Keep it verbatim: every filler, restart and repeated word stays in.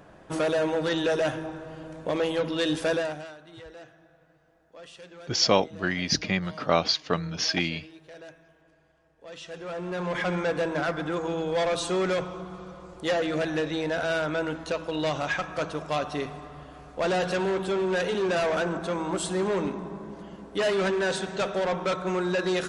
فلا مضل له ومن يضلل فلا هادي له وأشهد أن The salt breeze came across from the sea. وأشهد أن محمدًا عبده ورسوله يا أيها الذين آمنوا اتقوا الله حق تقاته ولا تموتن إلا وأنتم مسلمون يا أيها الناس اتقوا ربكم الذي